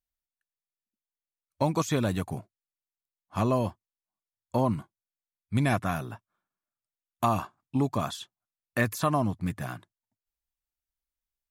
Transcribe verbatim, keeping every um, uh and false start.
Onko siellä joku? Haloo? On. Minä täällä. Ah, Lukas. Et sanonut mitään.